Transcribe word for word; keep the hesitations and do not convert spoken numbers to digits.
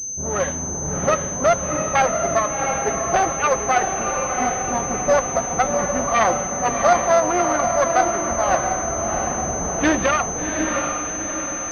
Not, not inside the box. It comes outside to, to, to, to force that regime out. And also we will force that regime out. Good job.